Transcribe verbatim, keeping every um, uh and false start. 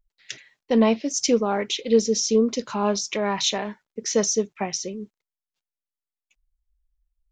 The knife is too large; it is assumed to cause "Dyrrhacha", excessive pressing.